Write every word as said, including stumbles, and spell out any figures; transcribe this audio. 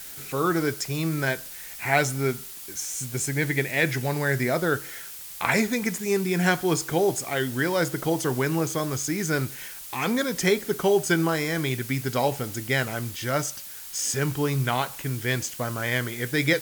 defer to the team that has the the significant edge one way or the other. I think it's the Indianapolis Colts. I realize the Colts are winless on the season. I'm going to take the Colts in Miami to beat the Dolphins. Again, I'm just simply not convinced by Miami. If they get